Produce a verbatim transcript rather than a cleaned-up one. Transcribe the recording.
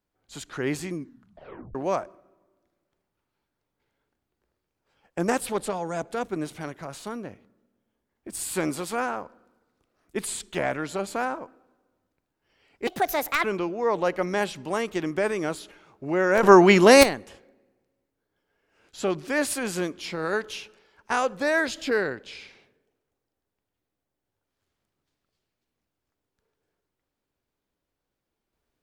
Is this crazy or what? And that's what's all wrapped up in this Pentecost Sunday. It sends us out. It scatters us out. It puts us out into the world like a mesh blanket, embedding us wherever we land. So this isn't church. Out there's church.